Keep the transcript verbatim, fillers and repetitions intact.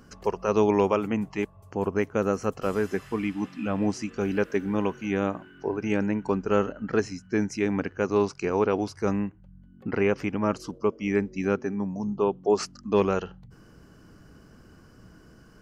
Exportado globalmente por décadas a través de Hollywood, la música y la tecnología podrían encontrar resistencia en mercados que ahora buscan reafirmar su propia identidad en un mundo post-dólar.